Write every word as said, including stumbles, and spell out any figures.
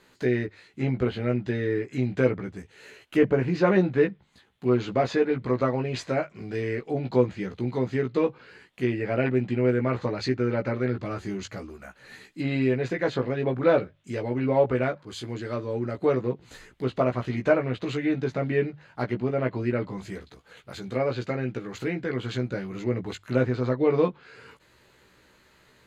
este impresionante intérprete, que precisamente pues va a ser el protagonista de un concierto, un concierto que llegará el veintinueve de marzo a las siete de la tarde en el Palacio de Euskalduna. Y en este caso Radio Popular y Abao Bilbao Ópera pues hemos llegado a un acuerdo pues para facilitar a nuestros oyentes también a que puedan acudir al concierto. Las entradas están entre los treinta y los sesenta euros. Bueno, pues gracias a ese acuerdo